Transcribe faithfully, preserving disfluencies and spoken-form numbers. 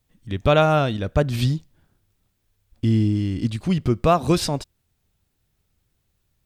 Il est pas là, il a pas de vie. Et, et du coup, il peut pas ressentir.